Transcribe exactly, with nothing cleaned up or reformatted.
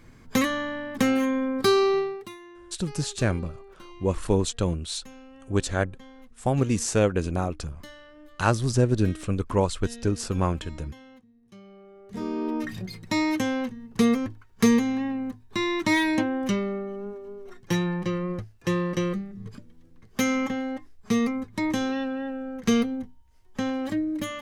Of this chamber were four stones, which had formerly served as an altar, as was evident from the cross which still surmounted them.